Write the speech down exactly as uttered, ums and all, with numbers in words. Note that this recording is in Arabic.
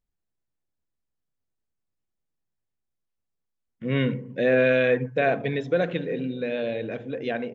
امم آه، انت بالنسبه لك ال ال الافلام يعني